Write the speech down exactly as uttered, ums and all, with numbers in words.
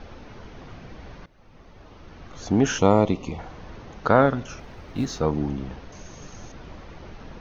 Смешарики, Карыч и Совунья.